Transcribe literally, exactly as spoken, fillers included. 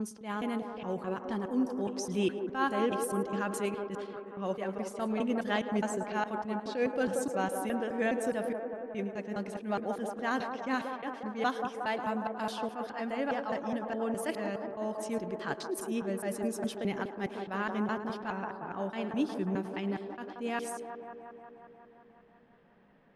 lernen auch aber dann uns Obst leben war selbst und ihr habt sich auch der Aufmerksamkeit bereit mit das Karotten im Schöpfer das was sind gehört zu dafür im Tag gesagt war Office Plan ja wir machen ich weil am schon auch einmal selber auch ihnen bauen auch sie die betaten sie weil sie müssen springen ab mein waren hat nicht auch ein nicht wie man auf einer der